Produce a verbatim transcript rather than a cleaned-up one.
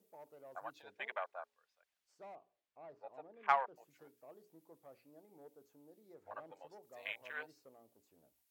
I want you to think about that for a second. That's a powerful truth. One of the most dangerous